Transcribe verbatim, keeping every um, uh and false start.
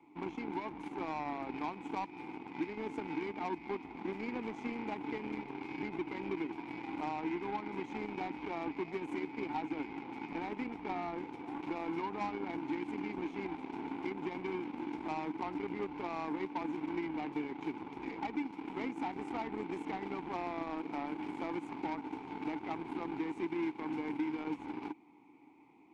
Machine works uh, non-stop, giving us some great output. You need a machine that can be dependable. Uh, you don't want a machine that uh, could be a safety hazard. And I think uh, the Loadall and J C B machines in general uh, contribute uh, very positively in that direction. I think very satisfied with this kind of uh, uh, service support that comes from J C B, from their dealers.